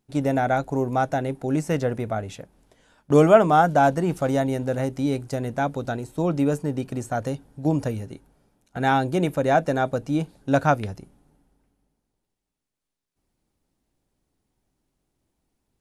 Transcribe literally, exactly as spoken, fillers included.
ધમકી દેનારા ક્રૂર માતાને પોલીસે ઝડપી પાડી છે। ડોલવણમાં દાદરી ફળિયાની અંદર રહેતી એક જનેતા પોતાની સોળ દિવસની દીકરી સાથે ગુમ થઈ હતી અને આ અંગેની ફરિયાદ તેના પતિએ લખાવી હતી।